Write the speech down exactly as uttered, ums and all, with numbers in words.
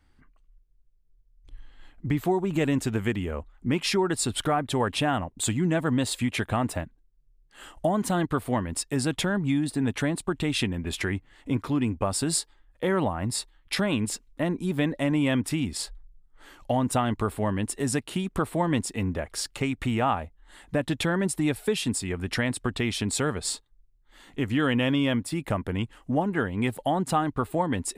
Before we get into the video, make sure to subscribe to our channel so you never miss future content. On-time performance is a term used in the transportation industry, including buses, airlines, trains, and even N E M Ts. On-time performance is a key performance index, K P I, that determines the efficiency of the transportation service. If you're an N E M T company wondering if on-time performance